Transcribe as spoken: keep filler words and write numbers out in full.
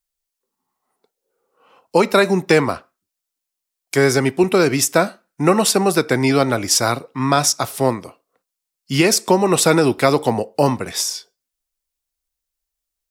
Hoy traigo un tema que desde mi punto de vista no nos hemos detenido a analizar más a fondo, y es cómo nos han educado como hombres.